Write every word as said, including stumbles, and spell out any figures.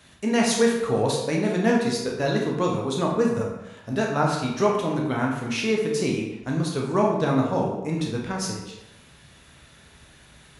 In their swift course, they never noticed that their little brother was not with them, and at last he dropped on the ground from sheer fatigue and must have rolled down the hole into the passage.